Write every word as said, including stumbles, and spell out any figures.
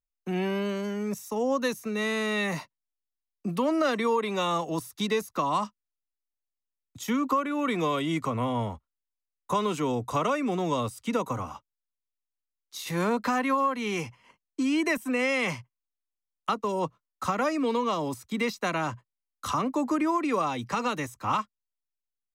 うーん、そうですね。どんな料理がお好きですか？中華料理がいいかな。彼女、辛いものが好きだから。中華料理、いいですね。あと、辛いものがお好きでしたら、韓国料理はいかがですか？